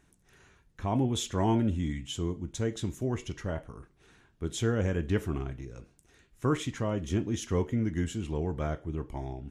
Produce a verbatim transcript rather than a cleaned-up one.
Kama was strong and huge, so it would take some force to trap her. But Sarah had a different idea. First she tried gently stroking the goose's lower back with her palm.